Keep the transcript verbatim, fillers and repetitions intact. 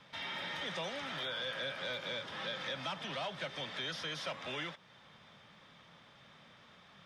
Então, é, é, é, é, é natural que aconteça esse apoio.